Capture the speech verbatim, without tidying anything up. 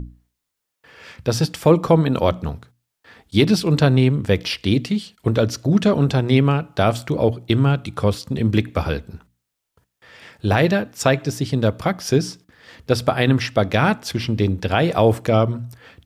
Das ist vollkommen in Ordnung. Jedes Unternehmen wächst stetig und als guter Unternehmer darfst du auch immer die Kosten im Blick behalten. Leider zeigt es sich in der Praxis, dass bei einem Spagat zwischen den drei Aufgaben